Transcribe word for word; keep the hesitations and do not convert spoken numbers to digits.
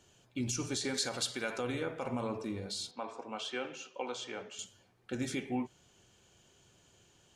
Insuficiència respiratòria per malalties, malformacions o lesions, que dificulten